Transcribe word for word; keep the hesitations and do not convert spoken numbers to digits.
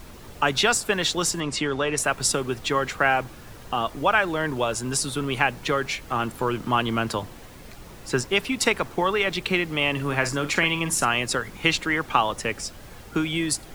I just finished listening to your latest episode with George Hrab. Uh, what I learned was, and this was when we had George on for Monumental, says if you take a poorly educated man who has no training in science or history or politics, who used